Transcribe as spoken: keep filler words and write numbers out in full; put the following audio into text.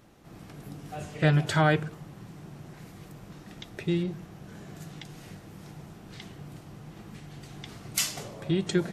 and type P P two P